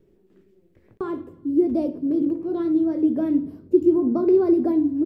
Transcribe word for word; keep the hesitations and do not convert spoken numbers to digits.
बात ये देख मेरी वो पुरानी वाली गन, क्योंकि वो बड़ी वाली गन